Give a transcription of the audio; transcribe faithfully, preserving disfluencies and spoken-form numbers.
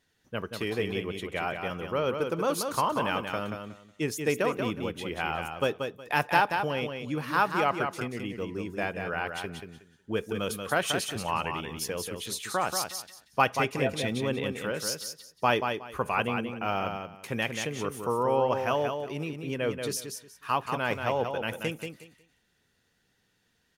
Number two, Number two they, need they need what you got, got down the road. road. But the, but most, the most common, common outcome, outcome is they don't, they don't need what you have. have. But, but at that, that point, point, you have, have the opportunity to leave that interaction with the most precious commodity in sales, which is trust. By taking a genuine interest, by providing uh, connection, referral, help, any, you know, just how can I help? And I think